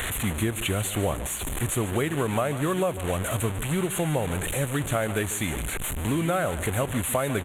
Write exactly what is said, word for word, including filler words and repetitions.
If you give just once, it's a way to remind your loved one of a beautiful moment every time they see it. Blue Nile can help you find the